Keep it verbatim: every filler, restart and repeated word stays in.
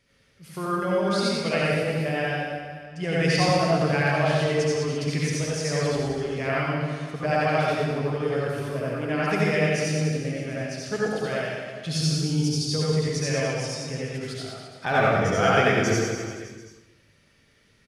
for No Mercy, but I think that, you know, they saw the number of backlash days, so ticket sales were really down. For backlash, they were really hard to fill that arena. I think they had seen it in the main event as a triple threat, just as a means to stoke ticket sales and get interest up. I don't think so. I think it's just